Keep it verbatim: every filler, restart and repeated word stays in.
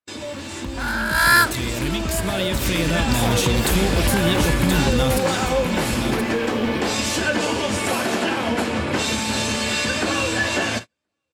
Remix varje fredag mellan tjugotvå och tio och midnatt.